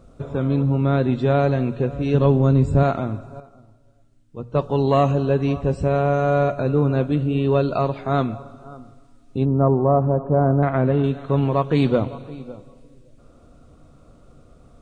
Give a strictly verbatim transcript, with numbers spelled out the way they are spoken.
منهما رجالا كثيرا ونساء واتقوا الله الذي تساءلون به والأرحام إن الله كان عليكم رقيبا